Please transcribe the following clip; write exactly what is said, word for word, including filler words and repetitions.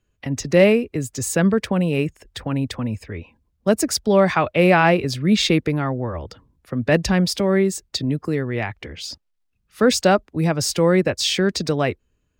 And today is December twenty-eighth, twenty twenty-three. Let's explore how A I is reshaping our world, from bedtime stories to nuclear reactors. First up, we have a story that's sure to delight.